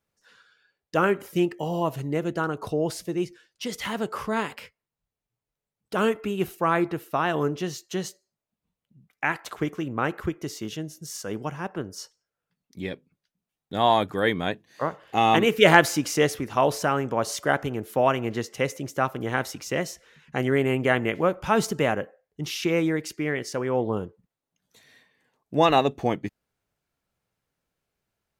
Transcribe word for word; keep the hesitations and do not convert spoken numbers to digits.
Don't think, oh, I've never done a course for this. Just have a crack. Don't be afraid to fail and just, just act quickly, make quick decisions and see what happens. Yep. No, I agree, mate. Right. Um, and if you have success with wholesaling by scrapping and fighting and just testing stuff and you have success and you're in Endgame Network, post about it and share your experience so we all learn. One other point